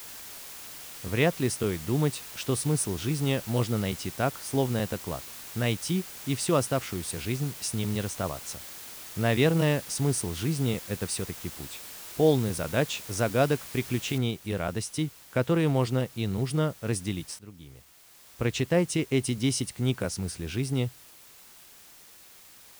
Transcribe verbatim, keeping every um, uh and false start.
Вряд ли стоит думать, что смысл жизни можно найти так, словно это клад. Найти и всю оставшуюся жизнь с ним не расставаться. Наверное, смысл жизни – это все-таки путь. Полный задач, загадок, приключений и радостей, которые можно и нужно разделить с другими. Прочитайте эти десять книг о смысле жизни,